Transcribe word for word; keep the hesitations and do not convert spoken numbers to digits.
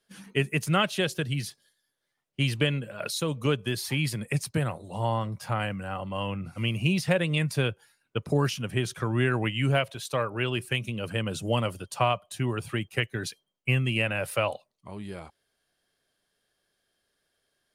it, it's not just that he's he's been uh, so good this season. It's been a long time now, Moan. I mean, he's heading into the portion of his career where you have to start really thinking of him as one of the top two or three kickers in the N F L. Oh, yeah.